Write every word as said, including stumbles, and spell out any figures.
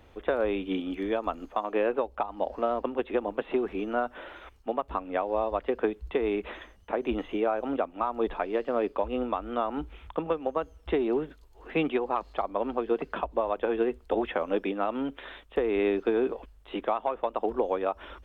即係言語啊文化嘅一個隔膜啦。咁佢自己冇乜消遣啦，冇乜朋友啊，或者佢即係睇電視啊，咁又唔啱去睇啊，因為講英文啊，咁咁佢冇乜即係好圈子好狹窄啊，咁去到啲club啊，或者去到啲賭場裏邊啊，咁即係佢自己開放得好耐啊。